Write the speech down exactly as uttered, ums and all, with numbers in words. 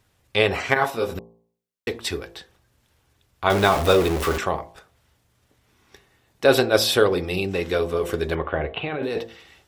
and half of them stick to it. I'm not voting for Trump. Doesn't necessarily mean they go vote for the Democratic candidate.